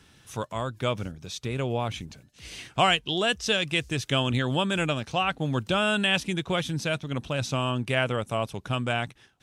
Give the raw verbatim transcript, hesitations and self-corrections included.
for our governor, the state of Washington. All right, let's uh, get this going here. One minute on the clock. When we're done asking the question, Seth, we're going to play a song, gather our thoughts. We'll come back.